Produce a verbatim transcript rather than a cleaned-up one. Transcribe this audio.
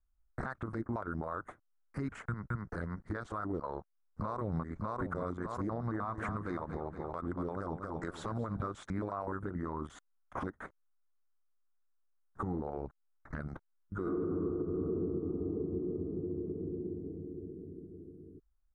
Activate watermark. H M M M, yes I will. Not only, not because it's the only option available, but it will help if someone does steal our videos. Click. Cool. And good.